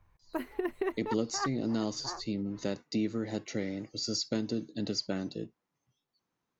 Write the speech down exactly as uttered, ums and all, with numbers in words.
A bloodstain analysis team that Deaver had trained was suspended and disbanded.